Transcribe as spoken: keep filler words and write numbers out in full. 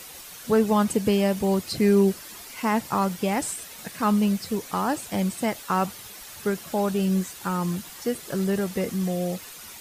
We want to be able to have our guests coming to us and set up recordings um, just a little bit more